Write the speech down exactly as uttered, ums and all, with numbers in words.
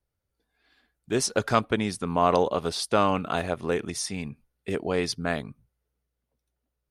This accompanies the model of a stone I have lately seen. It weighs Meng.